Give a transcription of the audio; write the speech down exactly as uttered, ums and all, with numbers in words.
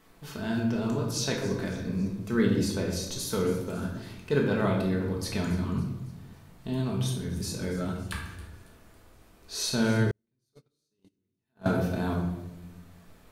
And uh, let's take a look at it in three D space to sort of uh, get a better idea of what's going on. And I'll just move this over. So we have our